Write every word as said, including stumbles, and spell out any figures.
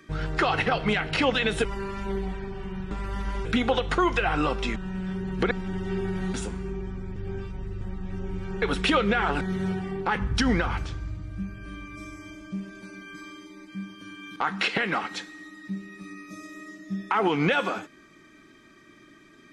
God help me, I killed innocent people to prove that I loved you. But it, it was pure nihilism. I do not. I cannot. I will never